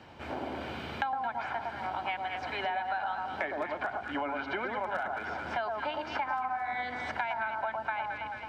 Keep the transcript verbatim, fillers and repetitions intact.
Oh, much stuff. Okay, I'm going to screw that up. But, um, okay, let's practice. You want to just do it or you want to practice? So, Page Towers, Skyhawk one five.